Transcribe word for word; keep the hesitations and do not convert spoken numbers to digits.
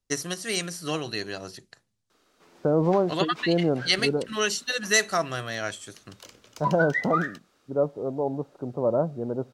Kesmesi ve yemesi zor oluyor birazcık. Sen o zaman, o zaman şey sevmiyorsun. Yemek Böyle... için uğraşınca bir zevk almaya başlıyorsun. Sen biraz onda sıkıntı var ha. Yemede